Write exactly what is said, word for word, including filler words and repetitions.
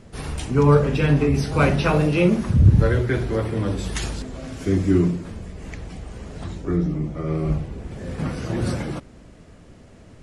Your agenda is quite challenging. Thank you, President. Uh,